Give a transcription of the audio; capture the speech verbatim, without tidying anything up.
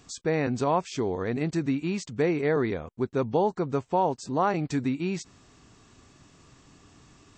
spans offshore and into the East Bay area, with the bulk of the faults lying to the east.